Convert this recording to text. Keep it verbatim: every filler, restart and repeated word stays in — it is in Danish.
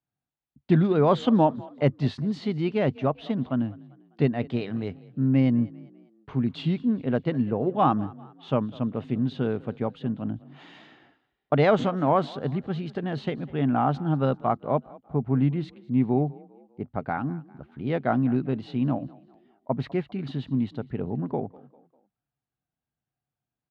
Det lyder jo også som om, at det sådan set ikke er jobcentrene, den er gal med, men politikken eller den lovramme, som, som der findes øh, for jobcentrene. Og det er jo sådan også, at lige præcis den her sag med Brian Larsen har været bragt op på politisk niveau et par gange, eller flere gange i løbet af de senere år. Og beskæftigelsesminister Peter Hummelgaard